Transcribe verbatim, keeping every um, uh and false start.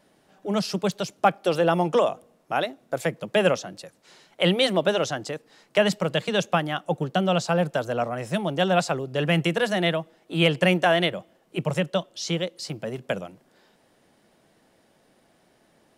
unos supuestos pactos de la Moncloa, ¿vale? Perfecto, Pedro Sánchez. El mismo Pedro Sánchez que ha desprotegido España ocultando las alertas de la Organización Mundial de la Salud del veintitrés de enero y el treinta de enero. Y, por cierto, sigue sin pedir perdón.